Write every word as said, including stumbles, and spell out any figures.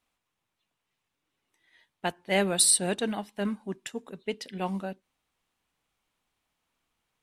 But there were certain of them who took a bit longer.